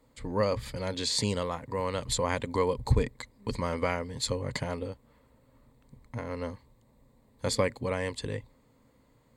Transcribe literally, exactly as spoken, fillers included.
it's rough, and I just seen a lot growing up, so I had to grow up quick with my environment. So I kind of, I don't know. That's like what I am today.